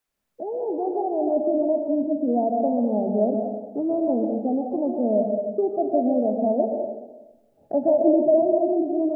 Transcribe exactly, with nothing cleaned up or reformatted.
Eh, yo me noche en una pinche ciudad como Nueva York, no mames, o sea, no es como que súper seguro, ¿sabes? O sea, y literalmente